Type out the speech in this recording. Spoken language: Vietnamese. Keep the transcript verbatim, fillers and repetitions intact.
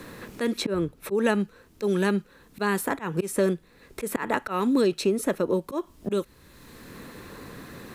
Tân Trường, Phú Lâm, Tùng Lâm và xã đảo Nghi Sơn, thị xã đã có mười chín sản phẩm ô cốp được